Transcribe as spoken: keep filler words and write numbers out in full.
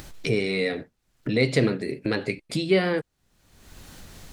eh, leche, mante- mantequilla